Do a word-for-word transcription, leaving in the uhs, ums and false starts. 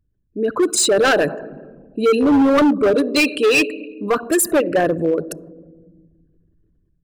مےٚ کھوٚت شرارت ییٚلہِ نہٕ میون بٔرٕتھ ڈے کیک وقتس پٮ۪ٹھ گرٕ ووت.